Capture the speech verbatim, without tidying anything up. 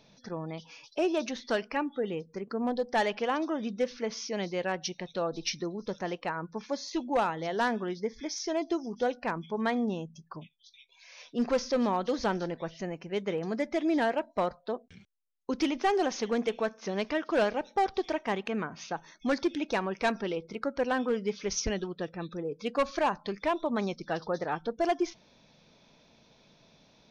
Egli aggiustò il campo elettrico in modo tale che l'angolo di deflessione dei raggi catodici dovuto a tale campo fosse uguale all'angolo di deflessione dovuto al campo magnetico. In questo modo, usando un'equazione che vedremo, determinò il rapporto. Utilizzando la seguente equazione, calcolò il rapporto tra carica e massa. Moltiplichiamo il campo elettrico per l'angolo di deflessione dovuto al campo elettrico, fratto il campo magnetico al quadrato per la distanza.